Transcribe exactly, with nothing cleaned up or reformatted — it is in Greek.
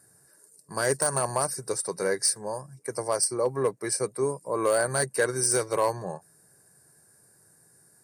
Μα ήταν αμάθητος στο τρέξιμο και το Βασιλόπουλο πίσω του ολοένα κέρδιζε δρόμο.